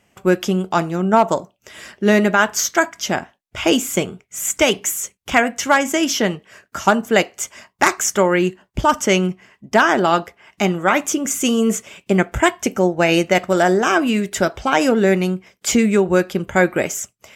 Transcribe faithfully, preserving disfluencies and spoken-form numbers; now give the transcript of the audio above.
working on your novel. Learn about structure, pacing, stakes, characterization, conflict, backstory, plotting, dialogue, and writing scenes in a practical way that will allow you to apply your learning to your work in progress.